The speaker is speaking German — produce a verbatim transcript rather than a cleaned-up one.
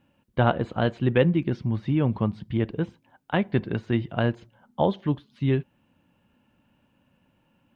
Da es als lebendiges Museum konzipiert ist, eignet es sich als Ausflugsziel.